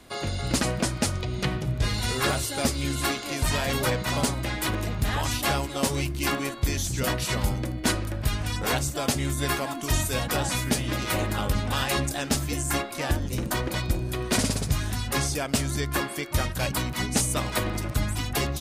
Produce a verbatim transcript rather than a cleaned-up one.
Rasta music is like weapon. March down the wicked with destruction. Rasta music come to set us free in our minds and physically. This your music come fi conquer evil sound.